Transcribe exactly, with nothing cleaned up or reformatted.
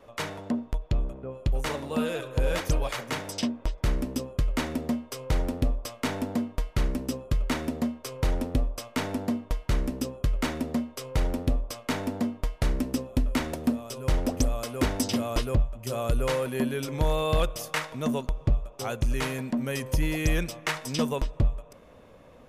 وظليت وحدي. قالوا قالوا لي للموت نظل، عدلين ميتين نظل.